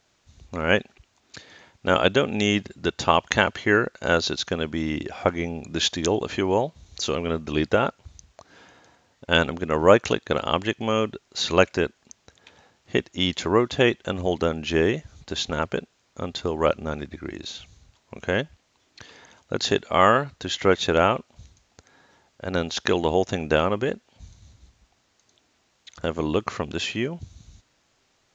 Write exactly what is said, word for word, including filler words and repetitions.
All right. Now I don't need the top cap here as it's going to be hugging the steel, if you will. So I'm going to delete that. And I'm going to right click on object mode, select it, hit E to rotate, and hold down J to snap it until we're at ninety degrees. Okay. Let's hit R to stretch it out and then scale the whole thing down a bit. Have a look from this view.